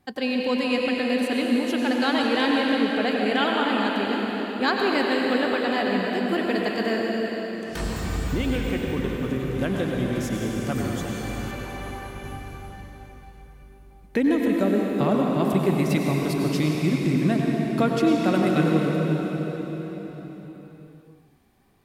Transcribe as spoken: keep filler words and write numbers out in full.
யாத்திரையின் போது ஏற்பட்ட நெரிசலில் நூற்றுக்கணக்கான ஈரானியர்கள் உட்பட ஏராளமான யாத்ரீகர்கள் யாத்ரீகர்கள் கொல்லப்பட்டனர் என்பது குறிப்பிடத்தக்கது. நீங்கள் கேட்டுக்கொண்டிருப்பது லண்டன் பிபிசியின் தமிழ். தென்னாப்பிரிக்காவில் ஆளும் ஆப்பிரிக்க தேசிய காங்கிரஸ் கட்சியின் இரு பிரிவினர் கட்சியின் தலைமை அலுவலகம்